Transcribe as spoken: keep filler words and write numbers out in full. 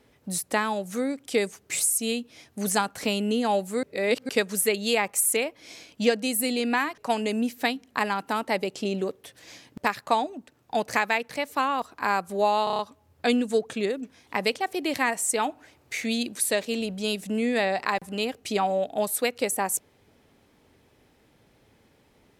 du temps. On veut que vous puissiez vous entraîner. On veut euh, que vous ayez accès. Il y a des éléments qu'on a mis fin à l'entente avec les Loutres. Par contre, on travaille très fort à avoir un nouveau club avec la fédération, puis vous serez les bienvenus euh, à venir, puis on, on souhaite que ça se